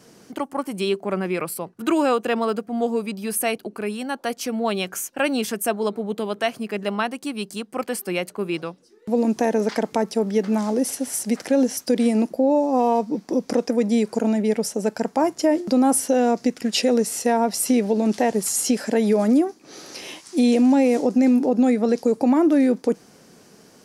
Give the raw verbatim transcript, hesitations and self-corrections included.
Про протидії коронавірусу. Вдруге отримали допомогу від ю сейд Україна та Чемонікс. Раніше це була побутова техніка для медиків, які протистоять ковіду. Волонтери Закарпаття об'єдналися, відкрили сторінку протидії коронавірусу Закарпаття. До нас підключилися всі волонтери з всіх районів. І ми одним, одною великою командою